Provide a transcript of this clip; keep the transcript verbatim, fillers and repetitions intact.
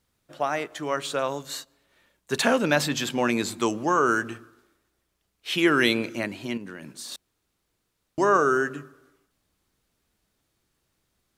Apply it to ourselves. The title of the message this morning is The Word, Hearing and Hindrance. Word